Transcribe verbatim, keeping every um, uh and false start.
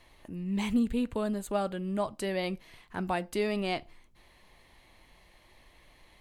many people in this world are not doing, and by doing it,